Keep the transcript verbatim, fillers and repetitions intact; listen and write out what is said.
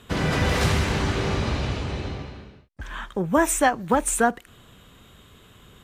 What's up? What's up?